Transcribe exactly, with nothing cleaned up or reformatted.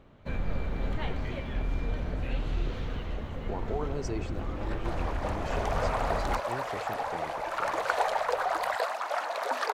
For an organization that manages and runs shows, this is inefficient